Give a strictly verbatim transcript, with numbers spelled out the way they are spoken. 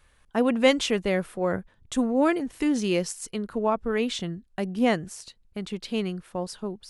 I would venture, therefore, to warn enthusiasts in cooperation against entertaining false hopes.